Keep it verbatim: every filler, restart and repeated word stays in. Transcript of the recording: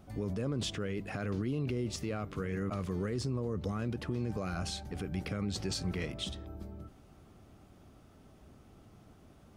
will demonstrate how to re-engage the operator of a raise and lower blind between the glass if it becomes disengaged.